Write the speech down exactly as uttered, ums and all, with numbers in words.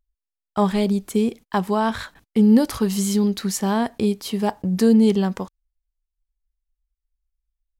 en réalité avoir une autre vision de tout ça et tu vas donner de l'importance.